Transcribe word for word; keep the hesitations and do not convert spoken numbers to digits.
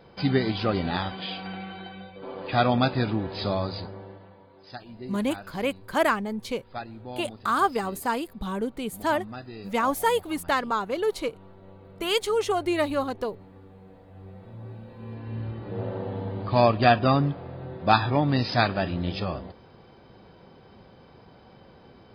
تیب اجرای نقش، کرامت રૂપસાઝ. મને ખરેખર આનંદ છે કે આ વ્યાવસાયિક ભાડુતી સ્થળ વ્યાવસાયિક વિસ્તારમાં આવેલું છે. તે જ હું શોધી રહ્યો હતો. کارگردان بهرام سروری نژاد.